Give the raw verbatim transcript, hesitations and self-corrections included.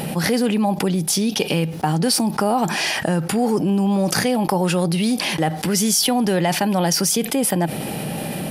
résolument politique et part de son corps pour nous montrer encore aujourd'hui la position de la femme dans la société. Ça n'a